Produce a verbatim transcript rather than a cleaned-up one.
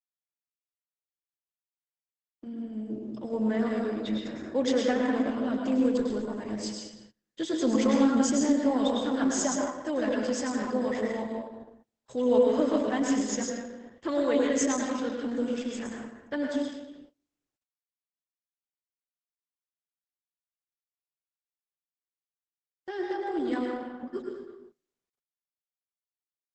嗯，我没有一个明确选择，我只是单纯的把它们定位就不会放在一起。就是怎么说呢？你现在跟我说它们很像，对我来说就像你跟我说胡萝卜和番茄像，它们唯一的像就是它们都是蔬菜，但是就是。但但不一样。